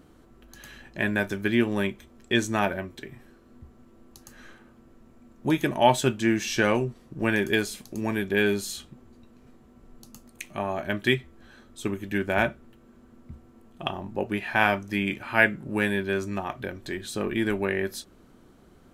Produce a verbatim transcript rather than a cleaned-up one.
and that the video link is not empty. We can also do show when it is when it is uh, empty, so we could do that. Um, but we have the hide when it is not empty. So either way, it's